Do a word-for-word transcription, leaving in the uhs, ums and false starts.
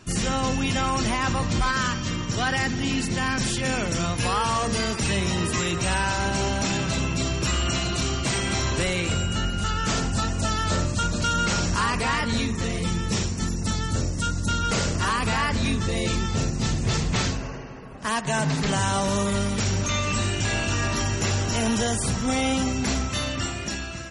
So we don't have a pot, but at least I'm sure of all the things we got. Babe, I got you, babe. I got you, babe. I got flowers in the spring.